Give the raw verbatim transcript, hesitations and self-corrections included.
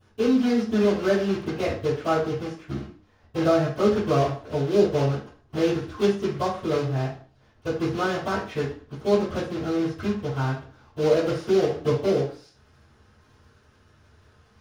Indians do not readily forget their tribal history, and I have photographed a war bonnet made of twisted buffalo hair that was manufactured before the present owner's people had or ever saw the horse.